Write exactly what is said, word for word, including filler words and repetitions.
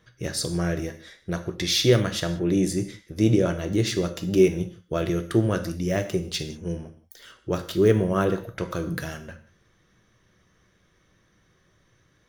ya Somalia na kutishia mashambulizi dhidi ya wanajeshi wa kigeni waliotumwa dhidi yake nchini humo, wakiwemo wale kutoka Uganda.